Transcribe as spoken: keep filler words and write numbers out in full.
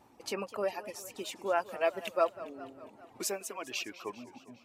ce min kawai haka suke shigowa kan Rabi'atu ba ku kusan sama da shekaru hudu